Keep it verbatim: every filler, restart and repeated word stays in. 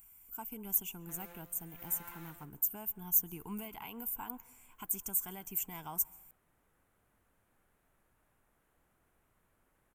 Rafian, du hast ja schon gesagt, du hattest deine erste Kamera mit zwölf, dann hast du die Umwelt eingefangen. Hat sich das relativ schnell herausgestellt?